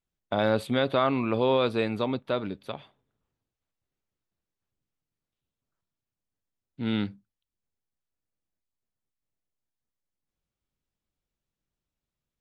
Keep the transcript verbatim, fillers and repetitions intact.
انا سمعت عنه اللي هو زي نظام التابلت، صح؟ امم.